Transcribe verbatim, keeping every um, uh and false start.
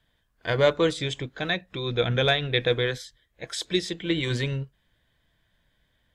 ABAP is used to connect to the underlying database explicitly using